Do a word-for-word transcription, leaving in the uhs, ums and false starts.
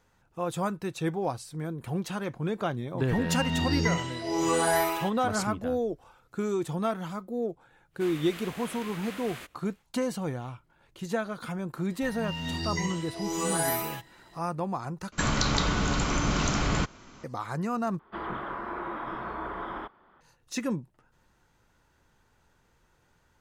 어, 저한테 제보 왔으면 경찰에 보낼 거 아니에요. 네네. 경찰이 처리를 안 해요. 전화를 맞습니다. 하고 그 전화를 하고 그 얘기를 호소를 해도 그제서야 기자가 가면 그제서야 쳐다보는 게 성추행인데 아 너무 안타깝다. 만연한 지금